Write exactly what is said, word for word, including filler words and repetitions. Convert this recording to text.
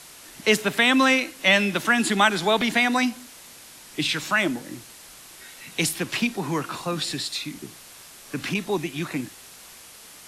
It's the family and the friends who might as well be family. It's your family. It's the people who are closest to you, the people that you can